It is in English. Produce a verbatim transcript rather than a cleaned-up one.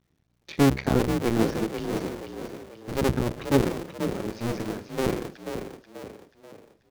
two calorie winners each. I didn't have a clue I was using that food.